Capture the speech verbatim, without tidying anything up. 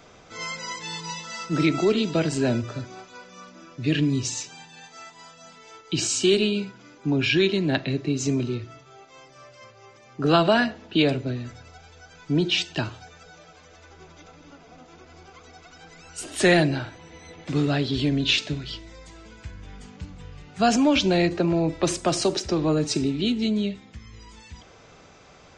Григорий Борзенко. Вернись. Из серии «Мы жили на этой земле». Глава первая. Мечта. Сцена была ее мечтой. Возможно, этому поспособствовало телевидение.